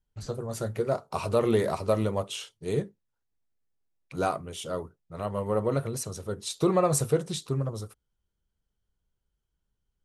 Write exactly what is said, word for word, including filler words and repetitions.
اسافر مثلا كده احضر لي احضر لي ماتش ايه. لا مش قوي، انا ما بقول لك انا لسه ما سافرتش، طول ما انا ما سافرتش طول ما انا ما سافرتش.